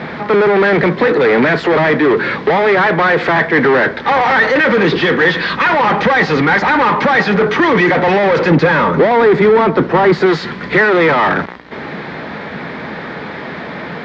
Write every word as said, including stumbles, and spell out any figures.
The middleman completely, and that's what I do. Wally, I buy factory direct. Oh, all right, enough of this gibberish. I want prices, Max. I want prices to prove you got the lowest in town. Wally, if you want the prices, here they are.